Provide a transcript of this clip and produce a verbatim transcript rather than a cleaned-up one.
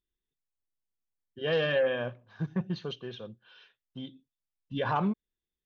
Ja, ja, ja, ja. Ich verstehe schon. Die, die haben